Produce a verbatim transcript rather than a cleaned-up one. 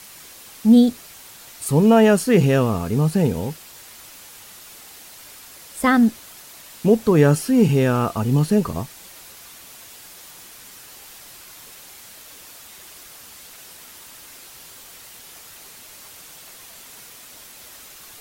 に、そんな安い部屋はありませんよ。さん、もっと安い部屋ありませんか？